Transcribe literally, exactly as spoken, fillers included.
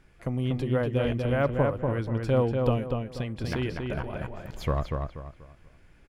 Can we integrate that into our product? Whereas Mattel don't, don't seem to see it that way. That's right. That's right.